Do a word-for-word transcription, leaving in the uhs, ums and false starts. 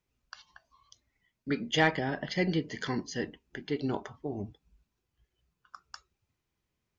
Mick Jagger attended the concert but did not perform.